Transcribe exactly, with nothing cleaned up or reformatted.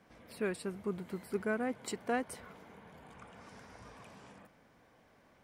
Все, я сейчас буду тут загорать, читать.